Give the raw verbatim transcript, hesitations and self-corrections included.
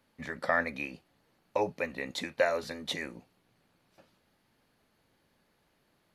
Andrew Carnegie, opened in two thousand two.